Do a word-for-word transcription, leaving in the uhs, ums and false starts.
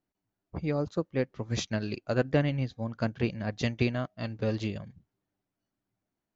He also played professionally other than in his own country in Argentina and Belgium.